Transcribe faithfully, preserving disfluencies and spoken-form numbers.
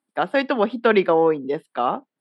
か？それともひとりが多いんですか？